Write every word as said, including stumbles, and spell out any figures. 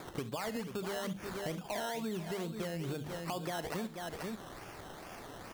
provided for them, and all these different things, and how God